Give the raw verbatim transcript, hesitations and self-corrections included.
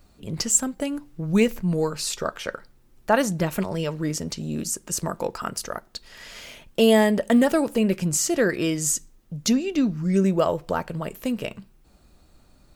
into something with more structure. That is definitely a reason to use the SMART goal construct. And another thing to consider is, do you do really well with black and white thinking?